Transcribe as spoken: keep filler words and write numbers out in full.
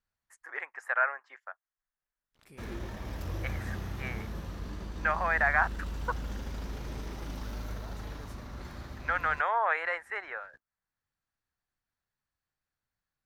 tuvieron que cerrar un chifa. ¿Qué? Es que no era gato. No, no, no, era en serio.